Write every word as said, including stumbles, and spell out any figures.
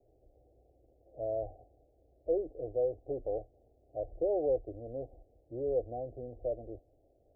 Uh, eight of those people are still working in this year of nineteen seventy.